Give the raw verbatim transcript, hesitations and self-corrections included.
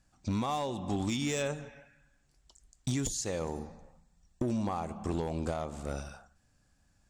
Mal bulia e o céu o mar prolongava.